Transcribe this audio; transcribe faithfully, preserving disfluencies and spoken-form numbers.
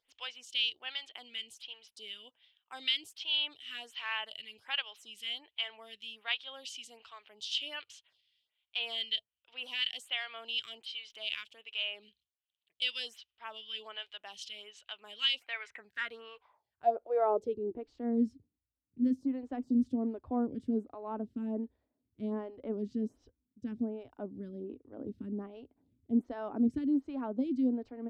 Boise State women's and men's teams do. Our men's team has had an incredible season, and we're the regular season conference champs. And we had a ceremony on Tuesday after the game. It was probably one of the best days of my life. There was confetti. I, we were all taking pictures. The student section stormed the court, which was a lot of fun. And it was just definitely a really, really fun night. And so I'm excited to see how they do in the tournament.